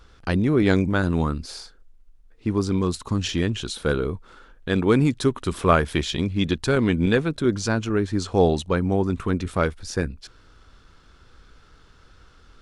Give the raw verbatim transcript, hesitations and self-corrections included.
I knew a young man once. He was a most conscientious fellow, and when he took to fly fishing, he determined never to exaggerate his hauls by more than twenty-five percent.